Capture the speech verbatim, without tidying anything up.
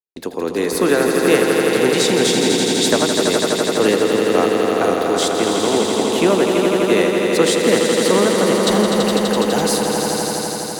ところで、そうじゃなくて自分自身の信念に従ってトレードとか投資っていうものを極めていって、そしてその中でちゃんと結果を出す。